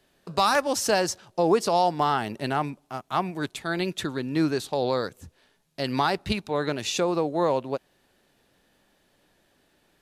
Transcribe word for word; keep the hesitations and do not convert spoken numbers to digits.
The Bible says, oh, it's all mine, and I'm, I'm returning to renew this whole earth. And my people are going to show the world what